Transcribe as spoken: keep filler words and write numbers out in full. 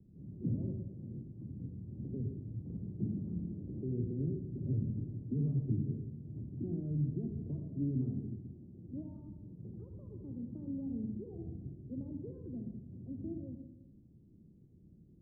You're welcome to it. Now, just what's in your mind? Well, I thought of having fun running through it with my drill gun and figure